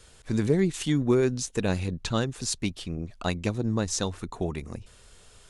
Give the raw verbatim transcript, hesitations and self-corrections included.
For the very few words that I had time for speaking, I governed myself accordingly.